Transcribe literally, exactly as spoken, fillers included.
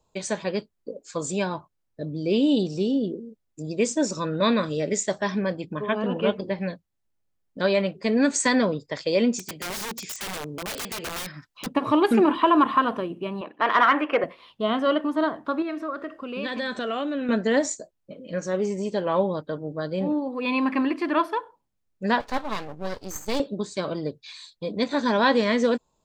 بيحصل حاجات فظيعة. طب ليه ليه؟ دي لسه صغننة، هي لسه فاهمة، دي في مرحلة صغيرة المراهقة ده جدا. احنا. اه يعني كأننا في ثانوي، تخيلي انت تتجوزي انت في ثانوي، اللي هو ايه ده يا جماعة؟ طب خلصي مرحلة مرحلة طيب، يعني انا انا عندي كده. يعني عايزة اقول لك مثلا طبيعي مثلا وقت الكلية لا، ده كان. انا طلعوها من المدرسة، يعني انا صاحبتي دي طلعوها، طب وبعدين؟ اوه، يعني ما كملتش دراسة. لا طبعا، هو ازاي؟ بصي هقول لك، نضحك على بعض، يعني عايزة اقول